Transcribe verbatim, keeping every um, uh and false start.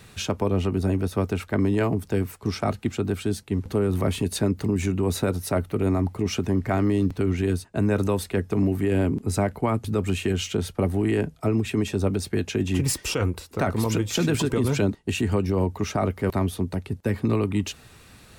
Szapora, żeby zainwestować też w kamieniołom, w te w kruszarki przede wszystkim. To jest właśnie centrum, źródło serca, które nam kruszy ten kamień. To już jest enerdowski, jak to mówię, zakład. Dobrze się jeszcze sprawuje, ale musimy się zabezpieczyć. Czyli sprzęt, tak? Tak, ma być przede wszystkim kupiony? Sprzęt. Jeśli chodzi o kruszarkę, tam są takie technologiczne